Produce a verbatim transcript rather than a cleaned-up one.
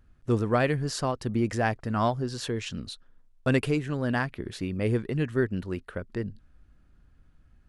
Though the writer has sought to be exact in all his assertions, an occasional inaccuracy may have inadvertently crept in.